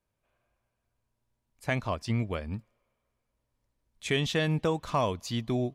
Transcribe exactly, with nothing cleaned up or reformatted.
参考经文：全身都靠基督。